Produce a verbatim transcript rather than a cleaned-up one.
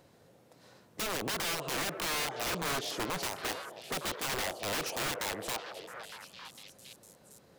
因為呢個係一個可以選擇嘅一個叫做可取嘅講法。